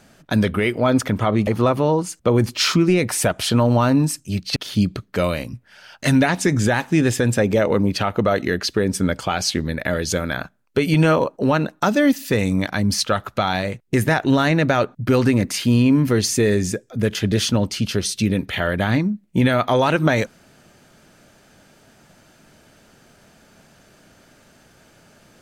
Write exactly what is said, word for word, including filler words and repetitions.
And the great ones can probably give levels, but with truly exceptional ones, you just keep going. And that's exactly the sense I get when we talk about your experience in the classroom in Arizona. But you know, one other thing I'm struck by is that line about building a team versus the traditional teacher-student paradigm. You know, a lot of my